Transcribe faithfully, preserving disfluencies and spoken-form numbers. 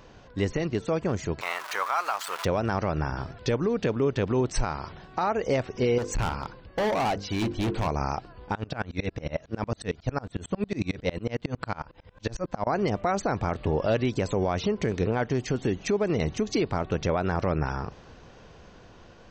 连三的作用手看这个老师这我拿着呢 w w w 叉 r f a 叉 org 地图了按照月白那么最看到是松对月白那段卡这是台湾的八三八度而且是华盛顿跟澳洲出自九八年九七八度这我拿着呢